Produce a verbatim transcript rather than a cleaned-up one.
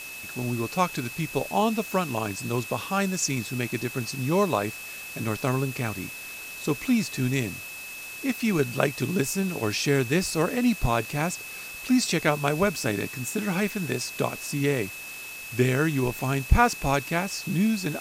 when we will talk to the people on the front lines and those behind the scenes who make a difference in your life and Northumberland County. So please tune in. If you would like to listen or share this or any podcast, please check out my website at consider dash this dot c a. There you will find past podcasts, news, and